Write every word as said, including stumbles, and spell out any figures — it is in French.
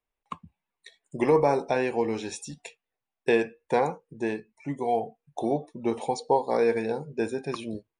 Global Aero-Logistics est un des plus grands groupes de transport aérien des États-Unis.